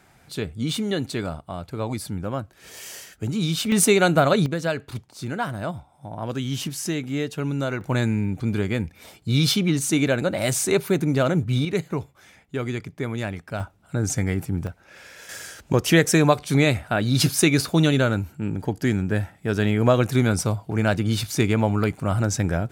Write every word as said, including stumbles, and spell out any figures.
이십 년째가 아, 돼가고 있습니다만 왠지 이십일 세기라는 단어가 입에 잘 붙지는 않아요. 어, 아마도 이십 세기의 젊은 날을 보낸 분들에겐 이십일 세기라는 건 에스에프에 등장하는 미래로 여겨졌기 때문이 아닐까 하는 생각이 듭니다. 뭐 티렉스의 음악 중에 아, 이십 세기 소년이라는 음, 곡도 있는데 여전히 음악을 들으면서 우리는 아직 이십 세기에 머물러 있구나 하는 생각